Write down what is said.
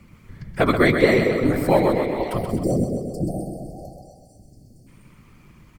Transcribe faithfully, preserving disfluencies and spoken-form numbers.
Have a great day. Move forward.